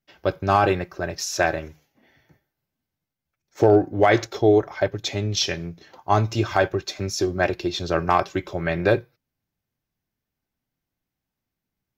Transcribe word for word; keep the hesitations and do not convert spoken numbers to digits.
but not in a clinic setting. For white coat hypertension, antihypertensive medications are not recommended.